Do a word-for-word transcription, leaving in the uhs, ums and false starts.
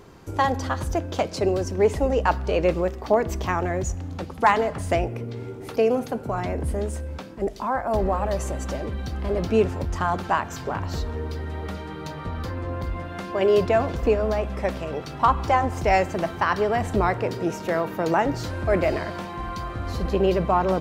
Fantastic Kitchen was recently updated with quartz counters, a granite sink, stainless appliances, an R O water system, and a beautiful tiled backsplash. When you don't feel like cooking, pop downstairs to the fabulous Market Bistro for lunch or dinner. Should you need a bottle of